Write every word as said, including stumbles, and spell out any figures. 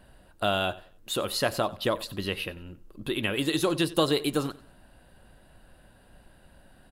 uh, sort of set up juxtaposition. But, you know, it, it sort of just does it. It doesn't.